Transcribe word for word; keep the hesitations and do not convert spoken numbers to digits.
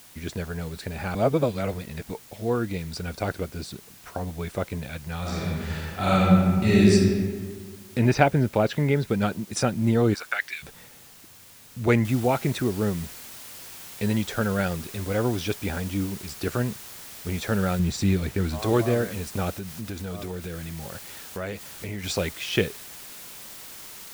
You just never know what's going to happen. I love about and if horror games, and I've talked about this probably fucking ad nauseum, um, is, and this happens in flat screen games, but not it's not nearly as effective. When you walk into a room, and then you turn around, and whatever was just behind you is different. When you turn around and you see like there was a door there, and it's not that there's no door there anymore, right? And you're just like, shit.